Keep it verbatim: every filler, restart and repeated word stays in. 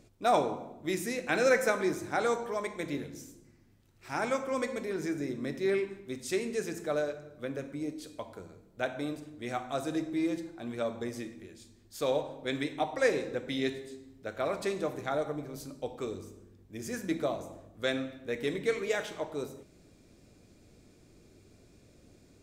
Now we see another example is halochromic materials. Halochromic materials is the material which changes its color when the pH occurs. That means we have acidic pH and we have basic pH. So when we apply the pH, the color change of the halochromic crystal occurs. This is because when the chemical reaction occurs,